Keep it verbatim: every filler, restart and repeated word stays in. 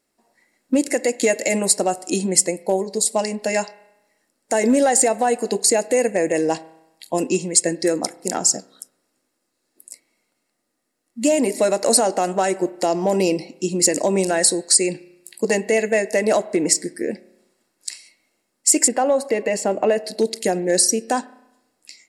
Mitkä tekijät ennustavat ihmisten koulutusvalintoja? Tai millaisia vaikutuksia terveydellä on ihmisten työmarkkina-asemaan? Geenit voivat osaltaan vaikuttaa moniin ihmisen ominaisuuksiin, kuten terveyteen ja oppimiskykyyn. Siksi taloustieteessä on alettu tutkia myös sitä,